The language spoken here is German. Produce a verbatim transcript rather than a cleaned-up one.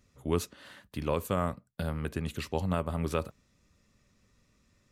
Kurs. Die Läufer, äh, mit denen ich gesprochen habe, haben gesagt,